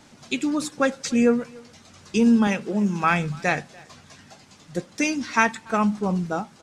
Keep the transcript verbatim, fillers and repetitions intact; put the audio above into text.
It was quite clear in my own mind that the thing had come from the